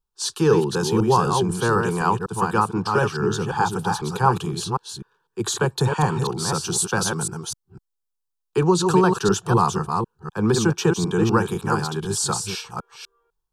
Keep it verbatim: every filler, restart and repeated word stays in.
Skilled as he was in ferreting out the forgotten treasures of half a dozen counties, expect to handle such a specimen. It was a collector's palaver, and Mister Chittenden recognized it as such.